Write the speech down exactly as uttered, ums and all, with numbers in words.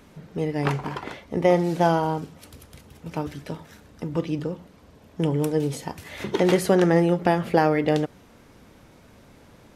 Margarita. And then the, ang tawag dito? Embutido? No, longganisa. And this one naman, yung parang flour daw.